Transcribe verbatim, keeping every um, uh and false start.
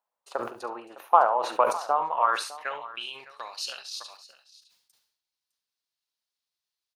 some of the deleted files, but some are still being processed.